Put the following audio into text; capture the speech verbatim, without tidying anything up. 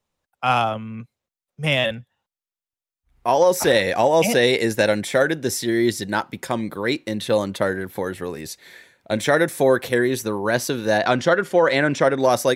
Um, man. All I'll say, all I'll say is that Uncharted, the series, did not become great until Uncharted four's release. Uncharted four carries the rest of that. Uncharted four and Uncharted Lost